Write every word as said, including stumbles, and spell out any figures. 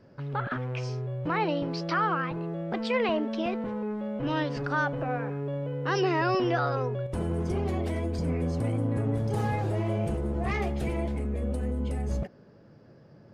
Fox. My name's Todd. What's your name, kid? Mine's Copper. I'm Hound Dog. Dinner enters written on the doorway. Glad I can't.